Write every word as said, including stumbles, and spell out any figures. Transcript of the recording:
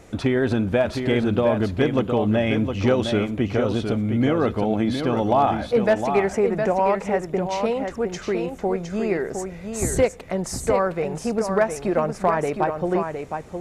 Volunteers and vets gave the dog a biblical name, Joseph, because it's a miracle he's still alive. Investigators say the dog has been chained to a tree for years, sick and starving. He was rescued on Friday by police.